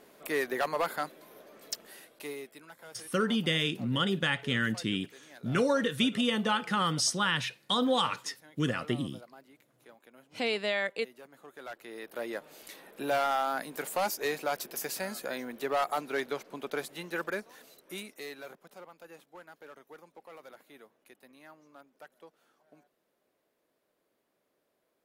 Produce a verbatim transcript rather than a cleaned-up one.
que de gama baja. thirty-day money-back guarantee. NordVPN.com slash unlocked without the E. Hey there. It... La interfaz es la H T C Sense, lleva Android dos punto tres Gingerbread y eh, la respuesta de la pantalla es buena, pero recuerda un poco a la de la Giro, que tenía un tacto un